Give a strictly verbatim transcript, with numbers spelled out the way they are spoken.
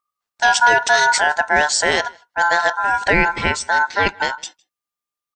There's no danger, the Bureau said, when the unmoved are in post-encampment.